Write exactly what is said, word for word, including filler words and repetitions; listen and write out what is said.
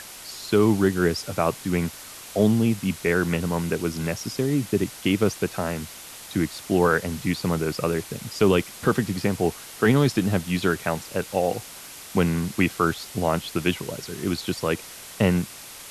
so rigorous about doing only the bare minimum that was necessary that it gave us the time to explore and do some of those other things. So like, perfect example, Brainoise didn't have user accounts at all when we first launched the visualizer. It was just like, and